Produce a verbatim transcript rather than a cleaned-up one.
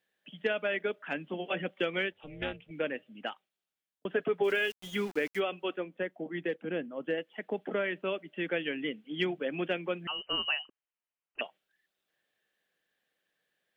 비자 발급 간소화 협정을 전면 중단했습니다. 호세프 보렐 이유 외교안보 정책 고위 대표는 어제 체코 프라하에서 이틀간 열린 이유 외무장관 회의에서